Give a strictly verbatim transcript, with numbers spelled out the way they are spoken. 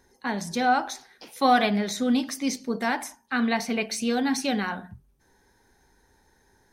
Els Jocs foren els únics disputats amb la selecció nacional.